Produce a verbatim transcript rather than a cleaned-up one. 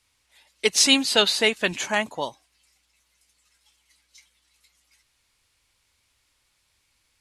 It seemed so safe and tranquil.